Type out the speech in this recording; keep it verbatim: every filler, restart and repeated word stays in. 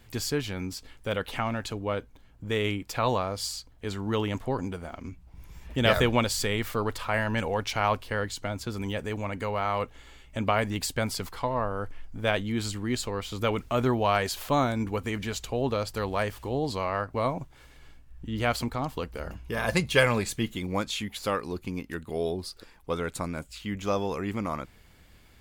decisions that are counter to what they tell us is really important to them. You know, yeah. if they want to save for retirement or childcare expenses, and yet they want to go out and buy the expensive car that uses resources that would otherwise fund what they've just told us their life goals are, well, you have some conflict there. Yeah, I think generally speaking, once you start looking at your goals, whether it's on that huge level or even on a